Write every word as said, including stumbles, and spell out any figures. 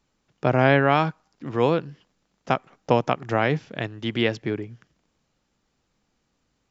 Pereira Road Toh Tuck Drive and D B S Building